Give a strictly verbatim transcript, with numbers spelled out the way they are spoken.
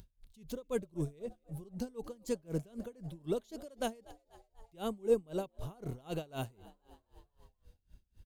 चित्रपटगृहे वृद्ध लोकांच्या गरजांकडे दुर्लक्ष करत आहेत, त्यामुळे मला फार राग आला आहे.